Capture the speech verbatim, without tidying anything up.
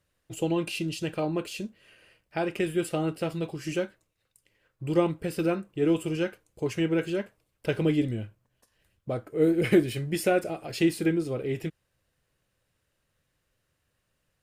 son on kişinin içine kalmak için herkes diyor sahanın etrafında koşacak. Duran, pes eden yere oturacak. Koşmayı bırakacak. Takıma girmiyor. Bak öyle, öyle düşün. Bir saat şey süremiz var. Eğitim